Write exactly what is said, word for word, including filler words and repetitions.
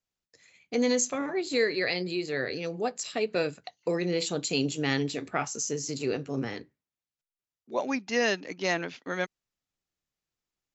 And then as far as your, your end user, you know, what type of organizational change management processes did you implement? What we did, again, if remember,